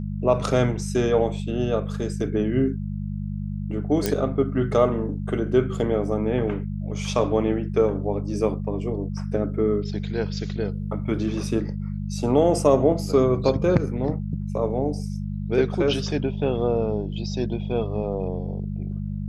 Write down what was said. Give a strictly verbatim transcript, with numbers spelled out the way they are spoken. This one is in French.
L'après-midi, c'est amphi, après, c'est B U. Du coup, c'est Oui. un peu plus calme que les deux premières années où, où je charbonnais huit heures, voire dix heures par jour. Donc, c'était un peu, C'est clair, c'est clair. un peu difficile. Sinon, ça avance euh, D'accord, ta c'est clair. thèse, non? Ça avance? T'es Ben écoute, presque? j'essaie de faire, euh, j'essaie de faire euh,